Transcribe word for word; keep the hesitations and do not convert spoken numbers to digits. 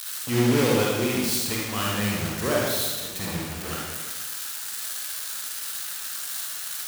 You will at least take my name and address, continued the Colonel.